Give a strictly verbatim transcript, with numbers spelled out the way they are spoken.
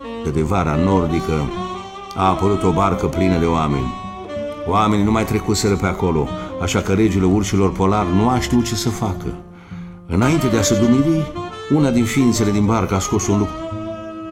că de vara nordică a apărut o barcă plină de oameni. Oamenii nu mai trecuseră pe acolo, așa că regele urșilor polari nu a știut ce să facă. Înainte de a se dumili, una din ființele din barcă a scos un lucru